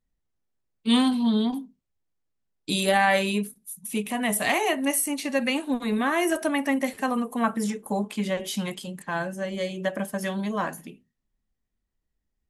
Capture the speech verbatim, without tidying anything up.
Uhum. E aí fica nessa. É, nesse sentido é bem ruim, mas eu também tô intercalando com lápis de cor que já tinha aqui em casa, e aí dá pra fazer um milagre.